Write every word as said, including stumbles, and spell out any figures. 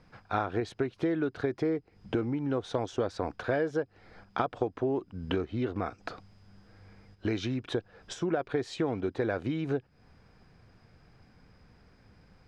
a respecté le traité de mille neuf cent soixante-treize à propos de Hirmant. L'Égypte, sous la pression de Tel Aviv,